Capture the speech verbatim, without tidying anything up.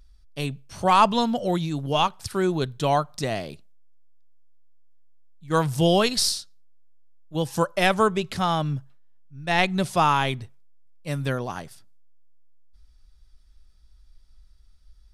a problem or you walked through a dark day, your voice will forever become magnified in their life.